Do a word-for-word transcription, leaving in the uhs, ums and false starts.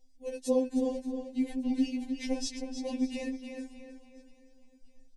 When it's all gone, you can believe and trust, trust love again.